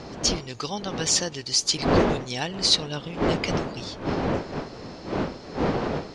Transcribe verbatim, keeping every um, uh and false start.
Il y a une grande ambassade de style colonial sur la rue Nakanoori.